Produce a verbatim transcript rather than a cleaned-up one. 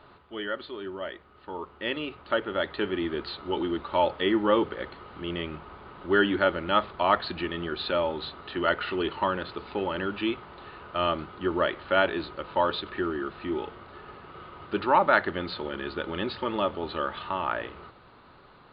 Well, you're absolutely right. For any type of activity that's what we would call aerobic, meaning where you have enough oxygen in your cells to actually harness the full energy, um, you're right, fat is a far superior fuel. The drawback of insulin is that when insulin levels are high,